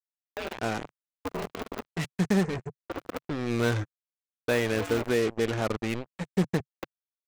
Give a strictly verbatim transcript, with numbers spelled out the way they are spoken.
Ah. No, la vaina esas de, del jardín.